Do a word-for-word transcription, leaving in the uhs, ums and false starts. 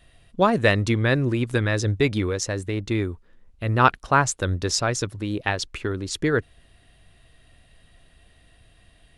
Why then do men leave them as ambiguous as they do, and not class them decisively as purely spiritual?